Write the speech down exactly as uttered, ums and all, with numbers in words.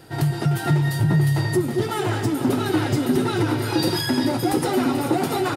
Gimana? Gimana? Gimana? Motor sana, motor sana.